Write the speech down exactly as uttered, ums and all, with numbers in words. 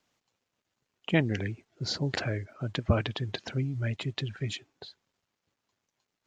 Generally, the Salto are divided into three major divisions.